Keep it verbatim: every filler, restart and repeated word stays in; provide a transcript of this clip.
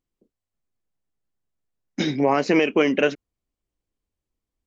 वहां से मेरे को इंटरेस्ट